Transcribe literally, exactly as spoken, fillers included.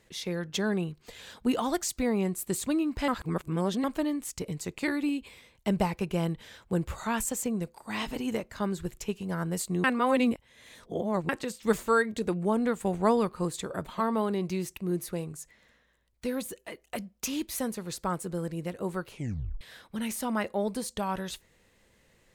shared journey. We all experience the swinging pendulum from confidence to insecurity and back again when processing the gravity that comes with taking on this new hormone, or not just referring to the wonderful roller coaster of hormone-induced mood swings. There's a, a deep sense of responsibility that overcame when I saw my oldest daughter's